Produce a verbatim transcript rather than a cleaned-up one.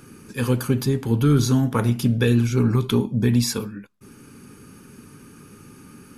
est recruté pour deux ans par l'équipe belge Lotto Belisol.